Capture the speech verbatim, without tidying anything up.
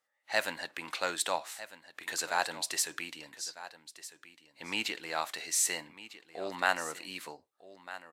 Heaven had been closed off because of Adam's disobedience. Immediately after his sin, all manner of evil